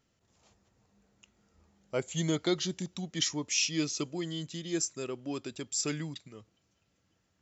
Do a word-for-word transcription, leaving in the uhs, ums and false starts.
афина как же ты тупишь вообще с собой неинтересно работать абсолютно